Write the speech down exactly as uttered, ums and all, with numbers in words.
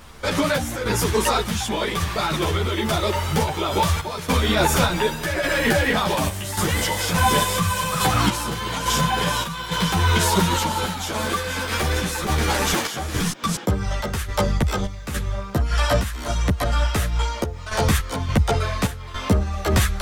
استرس و دوست پیشوایی برنامه داریم برات باقلوا بادکنی از خنده هی هی هوا